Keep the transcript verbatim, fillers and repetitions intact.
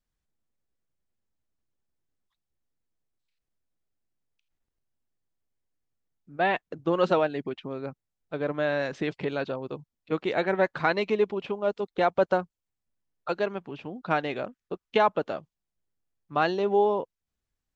मैं दोनों सवाल नहीं पूछूंगा अगर मैं सेफ खेलना चाहूँ तो। क्योंकि अगर मैं खाने के लिए पूछूंगा तो क्या पता, अगर मैं पूछूं खाने का तो क्या पता, मान ले वो